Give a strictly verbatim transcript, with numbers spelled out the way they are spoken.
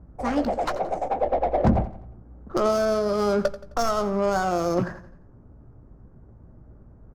side effects. Oh, oh, oh.